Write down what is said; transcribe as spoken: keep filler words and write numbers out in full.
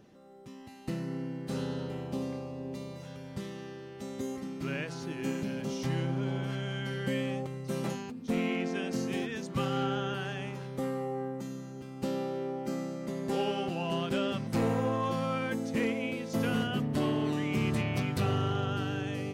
Blessed assurance, Jesus is mine. Oh, what a foretaste of glory divine.